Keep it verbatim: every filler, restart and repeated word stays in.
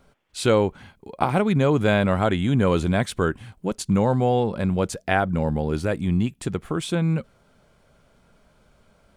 So how do we know then, or how do you know as an expert, what's normal and what's abnormal? Is that unique to the person?